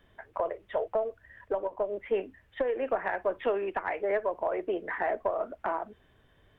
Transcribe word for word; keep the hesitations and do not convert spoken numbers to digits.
過嚟做工攞個工簽，所以呢個係一個最大嘅一個改變，係一個啊